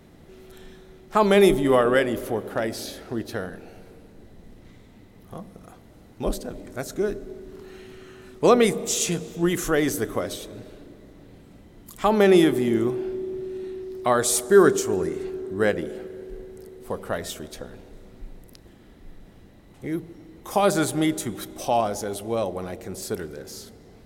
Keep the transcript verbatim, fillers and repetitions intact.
How many of you are ready for Christ's return? Oh, most of you. That's good. Well, let me rephrase the question. How many of you are spiritually ready for Christ's return? It causes me to pause as well when I consider this.